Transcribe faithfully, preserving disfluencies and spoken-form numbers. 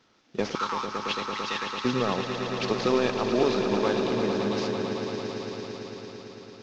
Я знал, что целые обозы бывали именно здесь.